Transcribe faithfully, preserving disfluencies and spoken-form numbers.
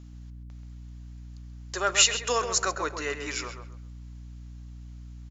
Ты вообще тормоз какой-то, я вижу.